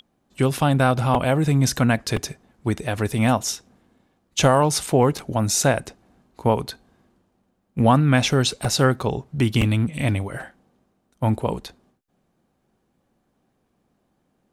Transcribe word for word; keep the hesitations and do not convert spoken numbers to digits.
You'll find out how everything is connected with everything else. Charles Fort once said, quote, "One measures a circle beginning anywhere," unquote.